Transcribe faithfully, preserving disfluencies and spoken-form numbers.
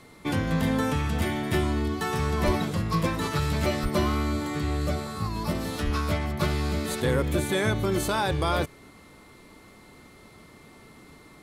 Stare up to step and side by